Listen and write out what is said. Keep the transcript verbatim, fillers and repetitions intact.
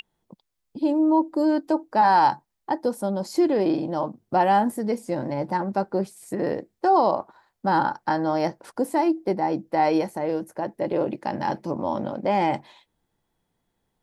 品目とか、あとその種類のバランスですよね。タンパク質と、まあ、あのや副菜って大体野菜を使った料理かなと思うので、